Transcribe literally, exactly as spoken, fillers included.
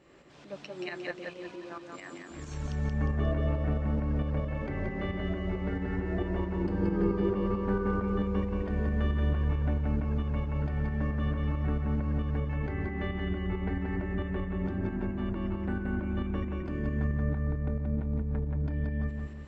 looking at the baby audience.